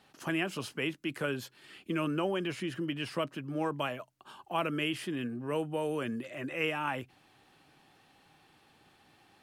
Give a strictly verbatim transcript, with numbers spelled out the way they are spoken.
financial space because, you know, no industry is going to be disrupted more by automation and robo and, and A I